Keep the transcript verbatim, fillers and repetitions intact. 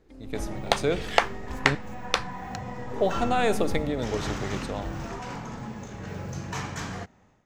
이겠습니다. 즉 코 하나에서 생기는 것이 되겠죠.